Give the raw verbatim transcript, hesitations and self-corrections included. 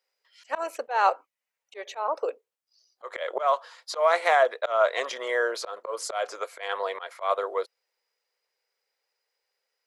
Tell us about your childhood. Okay, well, so I had uh, engineers on both sides of the family. My father was